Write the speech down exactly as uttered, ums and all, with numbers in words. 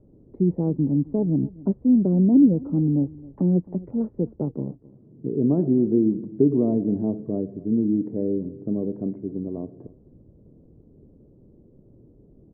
two thousand seven are seen by many economists as a classic bubble. In my view, the big rise in house prices in the U K and some other countries in the last